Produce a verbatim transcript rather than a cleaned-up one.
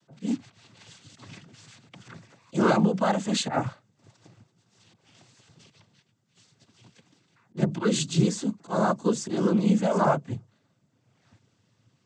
E o amor para fechar. Depois disso, coloco o selo no envelope.